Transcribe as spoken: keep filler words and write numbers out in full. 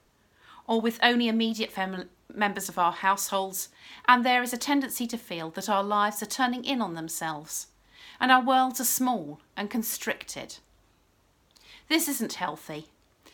or with only immediate family members of our households, and there is a tendency to feel that our lives are turning in on themselves and our worlds are small and constricted. This isn't healthy.